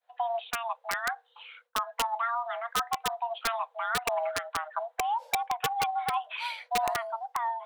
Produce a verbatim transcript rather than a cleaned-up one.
tin sai lệch đó. Còn từ đâu mà nó có cái thông tin sai lệch đó thì mình hoàn toàn không biết, đó là Khánh Linh ơi. Nhưng mà cũng từ